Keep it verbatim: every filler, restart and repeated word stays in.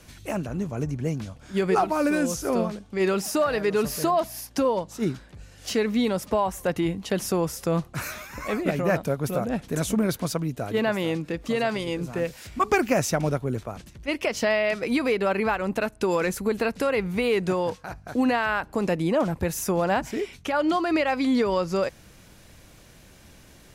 e andando in Valle di Blegno. Io vedo la Valle del Sole. Vedo il sole, eh, vedo il sosto. Sì. Cervino, spostati, c'è il sosto. È vero, l'hai detto, eh, questa, detto. Te ne assumi responsabilità. Pienamente, pienamente. Ma perché siamo da quelle parti? Perché c'è, io vedo arrivare un trattore, su quel trattore vedo una contadina, una persona, sì? che ha un nome meraviglioso.